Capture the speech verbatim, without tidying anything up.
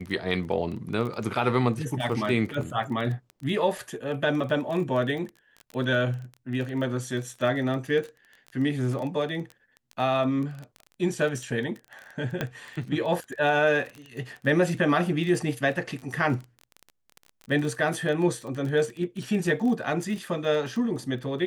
irgendwie einbauen. Ne? Also gerade wenn man sich gut verstehen kann. Sag mal, wie oft äh, beim, beim Onboarding oder wie auch immer das jetzt da genannt wird, für mich ist es Onboarding, ähm, In-Service-Training, wie oft, äh, wenn man sich bei manchen Videos nicht weiterklicken kann, wenn du es ganz hören musst und dann hörst, ich, ich finde es ja gut an sich von der Schulungsmethodik,